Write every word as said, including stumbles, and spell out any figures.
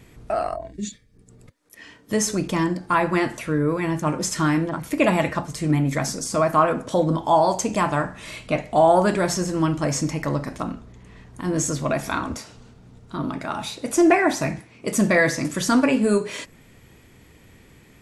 Um, this weekend I went through and I thought it was time. I figured I had a couple too many dresses, so I thought I would pull them all together, get all the dresses in one place and take a look at them. And this is what I found. Oh my gosh, it's embarrassing. It's embarrassing for somebody who